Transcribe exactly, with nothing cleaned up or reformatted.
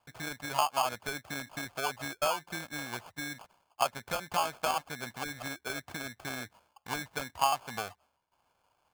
two two Hotliner two two two four two L T E with speeds up to ten times faster than three G, eight two two, least impossible.